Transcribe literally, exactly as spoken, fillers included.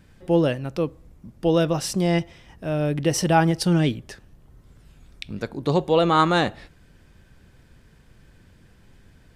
pole, na to pole vlastně, kde se dá něco najít. Tak u toho pole máme